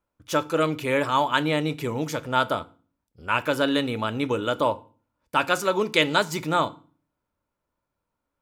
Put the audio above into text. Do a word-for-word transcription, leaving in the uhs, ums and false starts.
चक्रम खेळ हांव आनी आनी खेळूंक शकना आतां. नाका जाल्ल्या नेमांनी भरला तो. ताकाच लागून केन्नाच जिखना हांव.